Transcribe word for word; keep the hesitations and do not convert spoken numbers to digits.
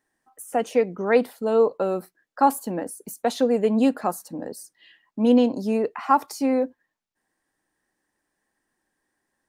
such a great flow of customers, especially the new customers, meaning you have to